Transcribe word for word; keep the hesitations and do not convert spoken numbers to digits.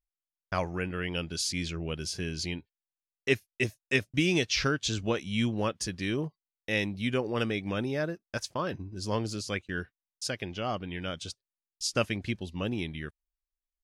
how rendering unto Caesar what is his. You know, if if if being a church is what you want to do and you don't want to make money at it, that's fine, as long as it's like your second job and you're not just stuffing people's money into your